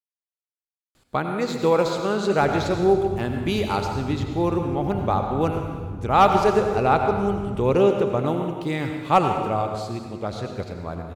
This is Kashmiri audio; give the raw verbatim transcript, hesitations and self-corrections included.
پننِس دورس منٛز راجیہ سبھُک ایم پی آسنہٕ وِزِ کوٚر موہن بابوَن درٛاک زدٕ علاقن ہُنٛد دورٕ تہٕ بنووُن کینٛہہ حل درٛاک سۭتۍ مُتٲثِر گژھن والٮ۪ن۔